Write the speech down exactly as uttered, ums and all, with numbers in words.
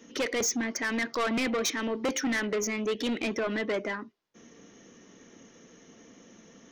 که قسمتمه قانع باشم و بتونم به زندگیم ادامه بدم.